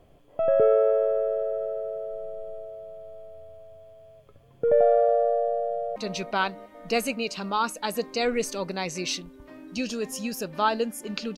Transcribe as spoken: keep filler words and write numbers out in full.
And Japan designate Hamas as a terrorist organization due to its use of violence, including